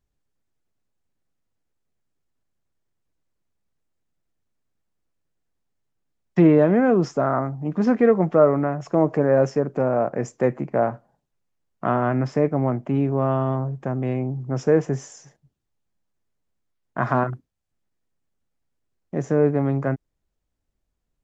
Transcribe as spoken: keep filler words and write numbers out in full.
Sí, a mí me gusta. Incluso quiero comprar una. Es como que le da cierta estética, ah, no sé, como antigua. También, no sé, es, es- ajá, eso es lo que me encanta.